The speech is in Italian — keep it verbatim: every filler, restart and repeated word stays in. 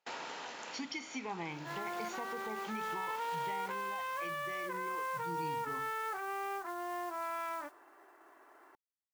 Successivamente è stato tecnico del e dello Zurigo.